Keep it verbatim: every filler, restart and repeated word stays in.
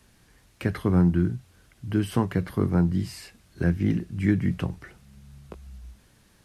quatre-vingt-deux, deux cent quatre-vingt-dix La Ville, Dieu du Temple.